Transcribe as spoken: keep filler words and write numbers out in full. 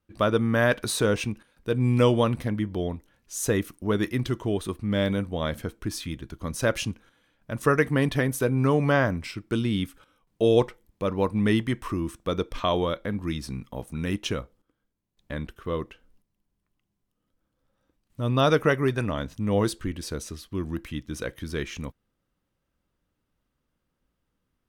by the mad assertion that no one can be born save where the intercourse of man and wife have preceded the conception, and Frederick maintains that no man should believe aught but what may be proved by the power and reason of nature." End quote. Now, neither Gregory the Ninth nor his predecessors will repeat this accusation of